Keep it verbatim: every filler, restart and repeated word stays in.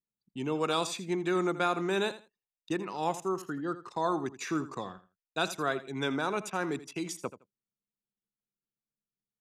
You know what else you can do in about a minute? Get an offer for your car with TrueCar. That's right, in the amount of time it takes to